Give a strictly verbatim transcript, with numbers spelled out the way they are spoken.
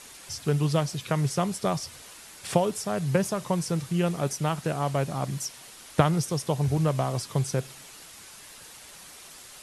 wenn du sagst, ich kann mich samstags Vollzeit besser konzentrieren als nach der Arbeit abends, dann ist das doch ein wunderbares Konzept.